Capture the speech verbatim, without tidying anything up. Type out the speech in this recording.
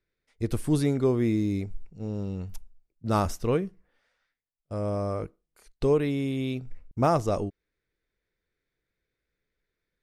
Je to fuzzingový mm, nástroj, uh, ktorý má za